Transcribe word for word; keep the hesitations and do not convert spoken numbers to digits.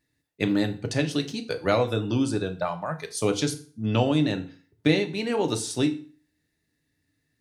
and, and potentially keep it rather than lose it in down markets. So it's just knowing and being, being able to sleep